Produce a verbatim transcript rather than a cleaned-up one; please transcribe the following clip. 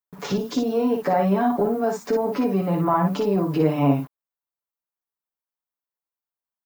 थी कि ये इकाइयां उन वस्तुओं के विनिर्माण के योग्य हैं